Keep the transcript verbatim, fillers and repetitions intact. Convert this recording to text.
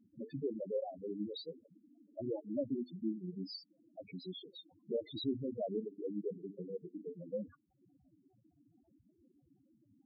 People that are very innocent, and they are nothing to do with these accusations. The accusations are really very, very, very, very, very, very,